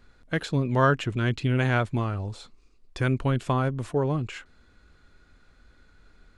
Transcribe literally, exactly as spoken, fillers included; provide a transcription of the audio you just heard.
Excellent march of nineteen and a half miles. ten point five before lunch.